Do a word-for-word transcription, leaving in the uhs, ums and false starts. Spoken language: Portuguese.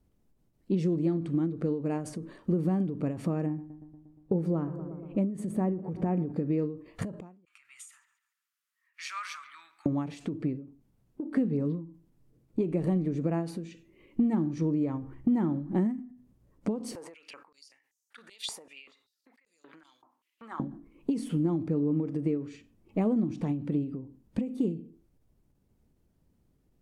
E Julião, tomando-o pelo braço, levando-o para fora: ouve lá, é necessário cortar-lhe o cabelo, rapar-lhe a cabeça. Jorge olhou com um ar estúpido. O cabelo? E agarrando-lhe os braços: não, Julião, não, hã? Podes fazer outra coisa. Tu deves saber. O cabelo não. Não, isso não, pelo amor de Deus. Ela não está em perigo. Para quê?